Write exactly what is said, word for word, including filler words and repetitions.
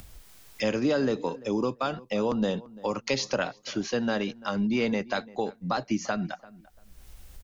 Erdialdeko Europan egon den orkestra zuzendari handienetako bat izan da.